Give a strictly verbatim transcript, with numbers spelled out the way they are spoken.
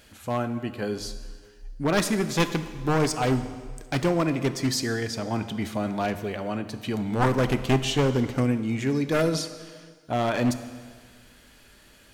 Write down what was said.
fun because when I see the Detective Boys, I I don't want it to get too serious. I want it to be fun, lively. I want it to feel more like a kid's show than Conan usually does. Uh, and